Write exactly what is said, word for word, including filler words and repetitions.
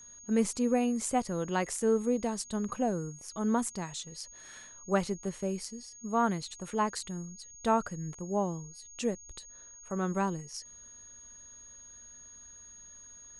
A misty rain settled like silvery dust on clothes, on mustaches, wetted the faces, varnished the flagstones, darkened the walls, dripped from umbrellas.